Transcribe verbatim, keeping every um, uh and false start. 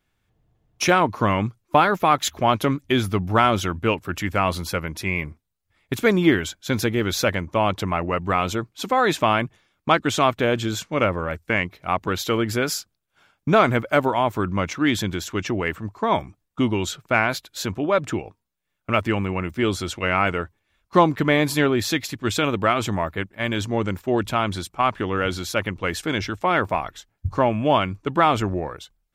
Ciao Chrome, Firefox Quantum is the browser built for two thousand seventeen. It's been years since I gave a second thought to my web browser. Safari's fine. Microsoft Edge is whatever, I think. Opera still exists. None have ever offered much reason to switch away from Chrome, Google's fast, simple web tool. I'm not the only one who feels this way either. Chrome commands nearly sixty percent of the browser market and is more than four times as popular as the second-place finisher Firefox. Chrome won the browser wars.